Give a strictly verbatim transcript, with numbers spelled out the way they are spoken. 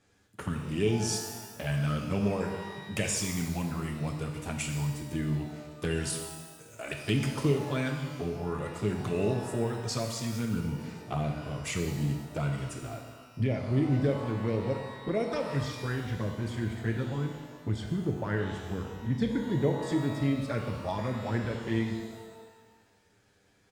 currently is, and uh, no more guessing and wondering what they're potentially going to do. There's, I think, a clear plan or, or a clear goal for this offseason, and uh, I'm sure we'll be diving into that. Yeah, we, we definitely will. What, what I thought was strange about this year's trade deadline was who the buyers were. You typically don't see the teams at the bottom wind up being